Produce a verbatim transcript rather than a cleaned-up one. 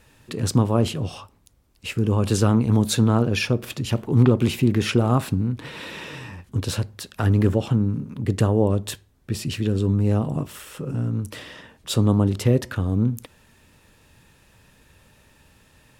Erstmal war ich auch, ich würde heute sagen, emotional erschöpft. Ich habe unglaublich viel geschlafen und das hat einige Wochen gedauert, bis ich wieder so mehr auf, ähm, zur Normalität kam.